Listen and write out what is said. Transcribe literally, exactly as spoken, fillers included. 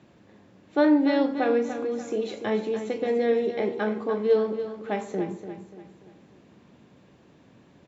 Fernvale Primary School, C H I J Secondary and Anchorvale Crescent